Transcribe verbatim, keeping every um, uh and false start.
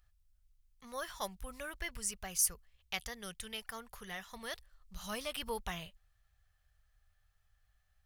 মই সম্পূৰ্ণৰূপে বুজি পাইছোঁ। এটা নতুন একাউণ্ট খোলাৰ সময়ত ভয় লাগিবও পাৰে।